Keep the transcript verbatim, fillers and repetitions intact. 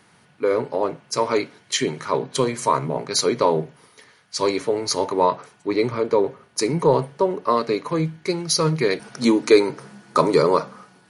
兩岸就係全球最繁忙嘅水道，所以封鎖嘅話會影響到整個東亞地區經商嘅要徑。咁樣啊，